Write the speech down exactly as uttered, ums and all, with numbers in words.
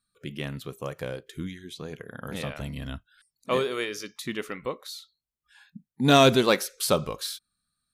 begins with like a two years later or yeah. something, you know. Oh, it, wait, is it two different books? No, they're like sub books.